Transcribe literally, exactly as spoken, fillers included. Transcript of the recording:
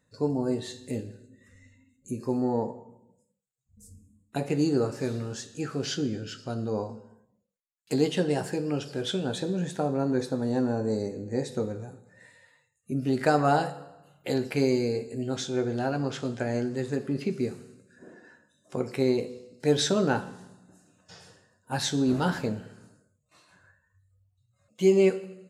cómo es Él y cómo ha querido hacernos hijos suyos cuando el hecho de hacernos personas, hemos estado hablando esta mañana de, de esto, ¿verdad?, implicaba el que nos rebeláramos contra Él desde el principio, porque persona a su imagen tiene